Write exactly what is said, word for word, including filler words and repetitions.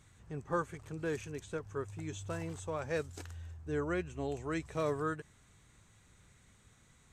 in perfect condition except for a few stains, so I had the originals recovered.